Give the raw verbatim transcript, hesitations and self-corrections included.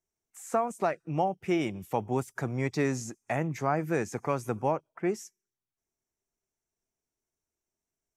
Sounds like more pain for both commuters and drivers across the board, Chris?